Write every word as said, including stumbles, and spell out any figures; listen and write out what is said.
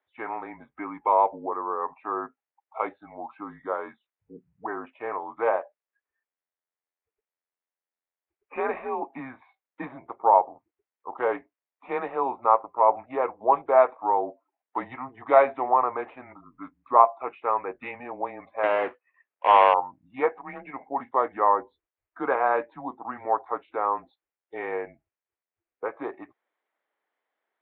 his channel name is Billy Bob or whatever. I'm sure Tyson will show you guys where his channel is at. Tannehill is, isn't the problem, okay? Tannehill is not the problem. He had one bad throw, but you you guys don't want to mention the, the drop touchdown that Damian Williams had. Um, he had three hundred forty-five yards, could have had two or three more touchdowns, and that's it. It's